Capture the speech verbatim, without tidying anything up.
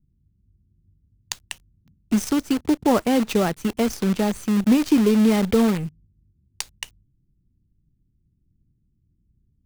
Ìsọtí púpọ̀ ẹ̀jọ àti ẹ̀sùn já sí méjìléníàádọ́rin.